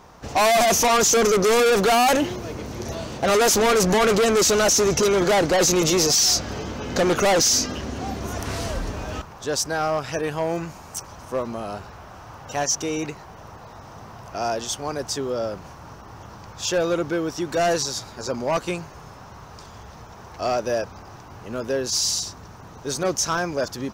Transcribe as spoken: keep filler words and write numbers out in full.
All have fallen short of the glory of God, and unless one is born again, they shall not see the kingdom of God. Guys, you need Jesus. Come to Christ. Just now heading home from uh, Cascade. I uh, just wanted to uh, share a little bit with you guys as, as I'm walking. Uh, that you know, there's there's no time left to be